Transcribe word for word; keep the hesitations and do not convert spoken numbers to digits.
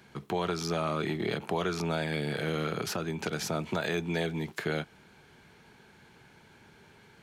poreza i porezna je sad interesantna, e-dnevnik